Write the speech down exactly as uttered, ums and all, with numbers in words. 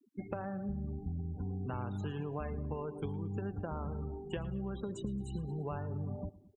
般。那时外婆拄着杖，将我手轻轻挽。